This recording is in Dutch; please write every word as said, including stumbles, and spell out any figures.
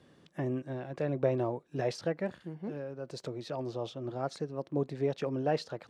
En uh, uiteindelijk ben je nou lijsttrekker. Mm-hmm. Uh, dat is toch iets anders dan een raadslid. Wat motiveert je om een lijsttrekker